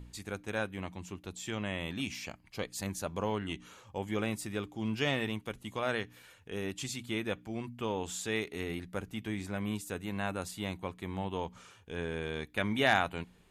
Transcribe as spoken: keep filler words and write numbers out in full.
Si tratterà di una consultazione liscia, cioè senza brogli o violenze di alcun genere. In particolare eh, ci si chiede appunto se eh, il partito islamista di Ennahda sia in qualche modo eh, cambiato.